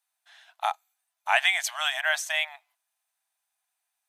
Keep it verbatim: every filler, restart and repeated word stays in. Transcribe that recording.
I, I think it's really interesting